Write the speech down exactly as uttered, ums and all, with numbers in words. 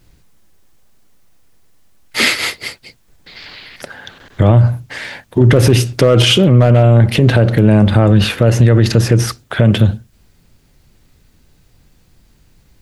Ja, gut, dass ich Deutsch in meiner Kindheit gelernt habe. Ich weiß nicht, ob ich das jetzt könnte.